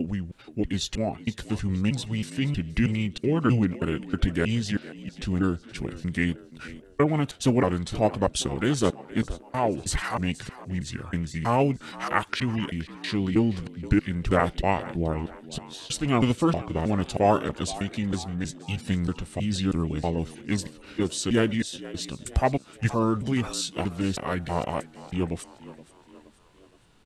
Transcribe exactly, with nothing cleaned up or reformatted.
We what is to make the humans we think to do need order in order to get easier to enter to engage. I wanted so what I didn't talk about so it is a it's how is how make it easier and the how actually actually build a bit into that while so first thing I the first talk about I want to talk about is making this thing to follow easier with follow is it's the idea system. Probably you've heard of this idea before.